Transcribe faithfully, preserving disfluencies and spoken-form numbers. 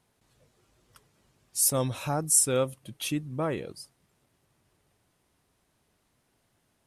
Some ads serve to cheat buyers.